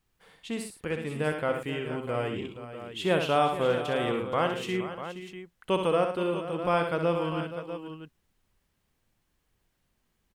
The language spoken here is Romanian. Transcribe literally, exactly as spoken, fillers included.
și pretindea că ar fi ruda ei. Și așa făcea el bani și, totodată, după aia cadavrul